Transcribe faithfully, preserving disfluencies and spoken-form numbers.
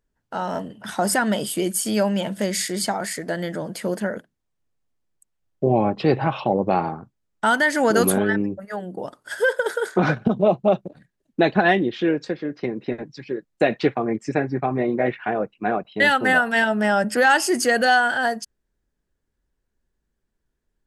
嗯，好像每学期有免费十小时的那种 tutor，哇，这也太好了吧！然后但是我我都从来没们，有用过。那看来你是确实挺挺，就是在这方面计算机方面应该是还有蛮有没有没有天赋的。没有没有，主要是觉得呃